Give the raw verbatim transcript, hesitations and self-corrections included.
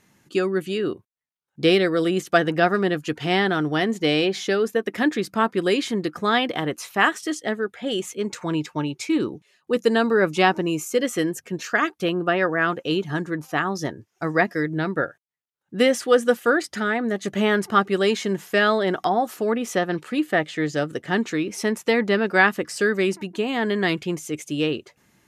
Tokyo Review. Data released by the government of Japan on Wednesday shows that the country's population declined at its fastest ever pace in twenty twenty-two, with the number of Japanese citizens contracting by around eight hundred thousand, a record number. This was the first time that Japan's population fell in all forty-seven prefectures of the country since their demographic surveys began in nineteen sixty-eight.